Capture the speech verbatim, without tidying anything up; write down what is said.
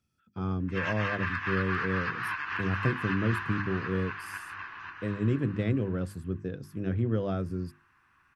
Um, there are a lot of gray areas, and I think for most people, it's and, and even Daniel wrestles with this. You know, he realizes